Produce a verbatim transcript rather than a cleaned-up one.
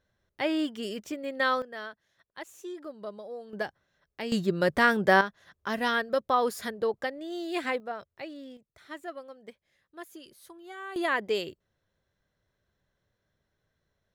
ꯑꯩꯒꯤ ꯏꯆꯤꯟ ꯏꯅꯥꯎꯅ ꯑꯁꯤꯒꯨꯝꯕ ꯃꯑꯣꯡꯗ ꯑꯩꯒꯤ ꯃꯇꯥꯡꯗ ꯑꯔꯥꯟꯕ ꯄꯥꯎ ꯁꯟꯗꯣꯛꯀꯅꯤ ꯍꯥꯏꯕ ꯑꯩ ꯊꯥꯖꯕ ꯉꯝꯗꯦ꯫ ꯃꯁꯤ ꯁꯨꯡꯌꯥ ꯌꯥꯗꯦ꯫